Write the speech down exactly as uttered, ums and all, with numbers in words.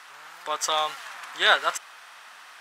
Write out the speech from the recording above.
But um, yeah, that's